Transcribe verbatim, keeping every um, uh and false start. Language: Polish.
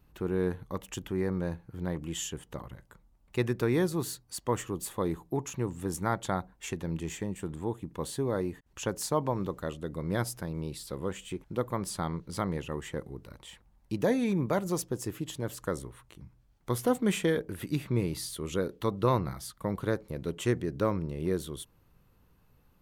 który odczytujemy w najbliższy wtorek. Kiedy to Jezus spośród swoich uczniów wyznacza siedemdziesięciu dwóch i posyła ich przed sobą do każdego miasta i miejscowości, dokąd sam zamierzał się udać. I daje im bardzo specyficzne wskazówki. Postawmy się w ich miejscu, że to do nas, konkretnie do Ciebie, do mnie, Jezus,